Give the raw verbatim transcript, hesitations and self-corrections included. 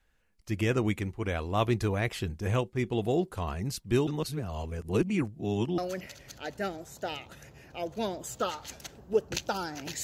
Together we can put our love into action to help people of all kinds build and I don't stop. I won't stop with the things.